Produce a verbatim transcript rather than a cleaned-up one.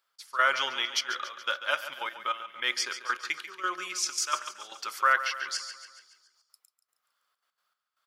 The fragile nature of the ethmoid bone makes it particularly susceptible to fractures.